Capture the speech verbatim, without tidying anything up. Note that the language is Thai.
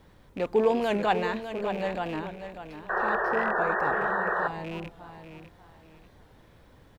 เดี๋ยวกูรวมเงินก่อนนะรวมเงินก่อนนะค่าเครื่องไปกลับห้าพัน